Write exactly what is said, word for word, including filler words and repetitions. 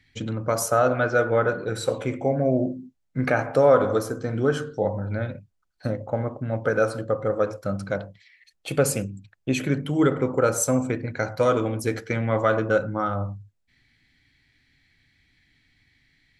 do ano passado, mas agora, eu só que como em cartório, você tem duas formas, né? É, como é com um pedaço de papel vale tanto, cara. Tipo assim, escritura, procuração feita em cartório, vamos dizer que tem uma valida, uma